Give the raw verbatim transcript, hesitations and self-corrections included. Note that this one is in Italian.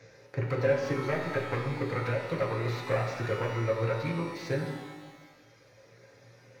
per poter essere usati per qualunque progetto da quello scolastico a quello lavorativo, se